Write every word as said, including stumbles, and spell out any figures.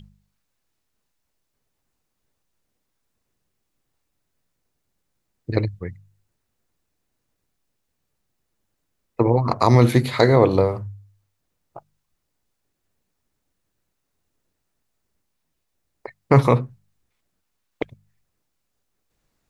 يا لهوي. طب هو عمل فيك حاجة ولا؟